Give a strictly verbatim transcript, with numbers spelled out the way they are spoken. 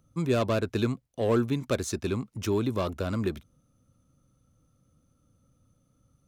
വ്യാപാരത്തിലും ഓൾവിൻ പരസ്യത്തിലും ജോലി വാഗ്ദാനം ലഭിച്ചു.